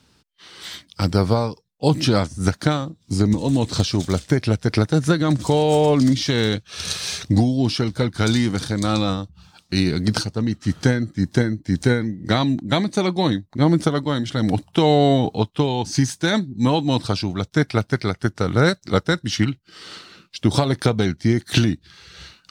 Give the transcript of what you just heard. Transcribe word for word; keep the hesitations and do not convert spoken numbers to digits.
הדבר, עוד שהצדקה, זה מאוד מאוד חשוב, לתת, לתת, לתת, זה גם כל מי שגורו של כלכלי וכן הלאה, יגיד לך תמיד, תיתן, תיתן, תיתן, גם, גם אצל הגויים, גם אצל הגויים, יש להם אותו, אותו סיסטם, מאוד מאוד חשוב, לתת, לתת, לתת, לתת, לתת, בשביל שתוכל לקבל, תהיה כלי.